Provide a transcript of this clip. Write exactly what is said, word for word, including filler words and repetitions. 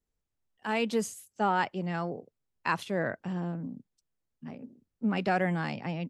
I just thought, you know, after um, I, my daughter and I, I